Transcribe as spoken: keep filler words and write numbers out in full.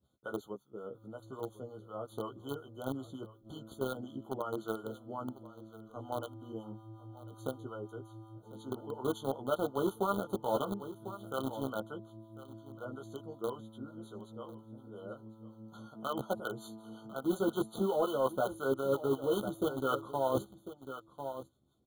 That is what the, the next little thing is about. So here again you see a peak there in the equalizer. There's one harmonic being accentuated. You see the original letter waveform at the bottom, fairly geometric. Then the signal goes to the oscilloscope. There are letters. And these are just two audio effects. The, the, the waves in there are caused